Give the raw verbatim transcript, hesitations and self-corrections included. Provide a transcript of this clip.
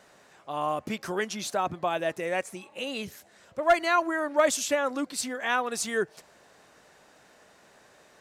Uh, Pete Caringi stopping by that day. That's the eighth. But right now we're in Reisterstown. Lucas here. Alan is here.